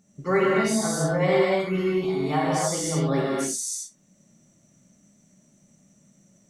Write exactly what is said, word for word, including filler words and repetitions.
brightness of the red, green, and yellow signal lights.